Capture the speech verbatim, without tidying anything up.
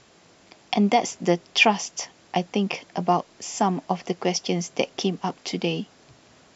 and that's the thrust I think about some of the questions that came up today